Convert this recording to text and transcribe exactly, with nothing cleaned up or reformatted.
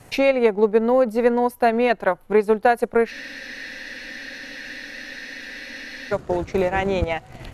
Ущелье глубиной девяносто метров. В результате происшествия получили ранения.